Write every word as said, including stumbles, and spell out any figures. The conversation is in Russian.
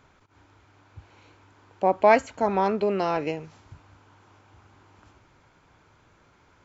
попасть в команду нави